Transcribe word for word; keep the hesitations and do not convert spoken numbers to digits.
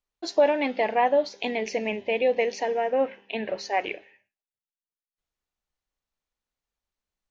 Ambos fueron enterrados en el Cementerio del Salvador, en Rosario.